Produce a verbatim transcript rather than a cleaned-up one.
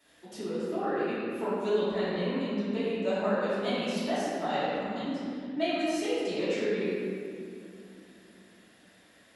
to authority for vilipending in debate the heart of any specified opponent may with safety attribute